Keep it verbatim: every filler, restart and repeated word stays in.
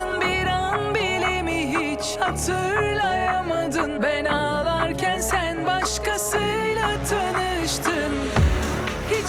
Bir an bile mi hiç hatırlayamadın? Ben ağlarken sen başkasıyla tanıştın. Hiç